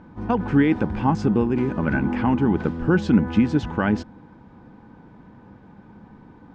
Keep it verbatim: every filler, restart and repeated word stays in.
Help create the possibility of an encounter with the person of Jesus Christ